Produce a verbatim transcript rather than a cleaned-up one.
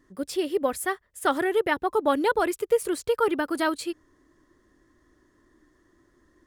ଲାଗୁଛି ଏହି ବର୍ଷା ସହରରେ ବ୍ୟାପକ ବନ୍ୟା ପରିସ୍ଥିତି ସୃଷ୍ଟି କରିବାକୁ ଯାଉଛି।